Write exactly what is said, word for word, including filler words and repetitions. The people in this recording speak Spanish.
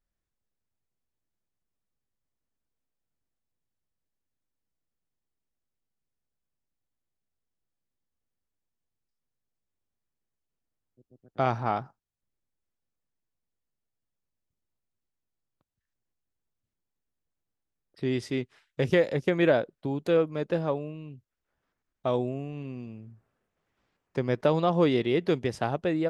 Ajá. Sí, sí. Es que, es que mira, tú te metes a un, a un, te metes a una joyería y tú empiezas a pedir